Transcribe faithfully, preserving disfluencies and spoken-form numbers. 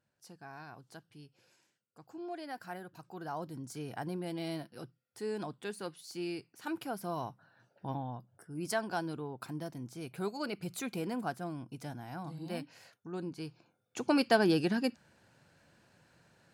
제가 어차피 그러니까 콧물이나 가래로 밖으로 나오든지 아니면은 여튼 어쩔 수 없이 삼켜서 어, 그 위장관으로 간다든지 결국은 배출되는 과정이잖아요. 네. 근데 물론 이제 조금 있다가 얘기를 하겠